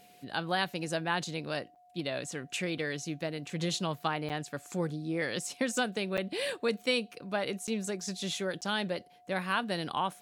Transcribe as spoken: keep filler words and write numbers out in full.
I'm laughing as I'm imagining what, you know, sort of traders who've been in traditional finance for forty years or something would would think, but it seems like such a short time. But there have been an awful